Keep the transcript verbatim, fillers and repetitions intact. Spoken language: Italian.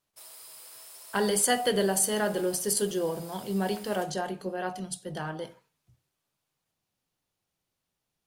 Alle sette della sera dello stesso giorno il marito era già ricoverato in ospedale.